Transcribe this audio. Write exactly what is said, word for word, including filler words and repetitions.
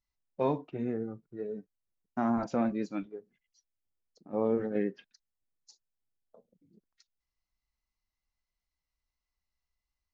Okay okay. हाँ हाँ, समझ गए समझ गए। ऑलराइट।